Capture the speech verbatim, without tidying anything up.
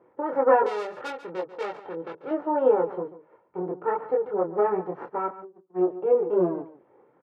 was a rather uncomfortable question, but easily answered, and depressed him to a very despondent degree indeed.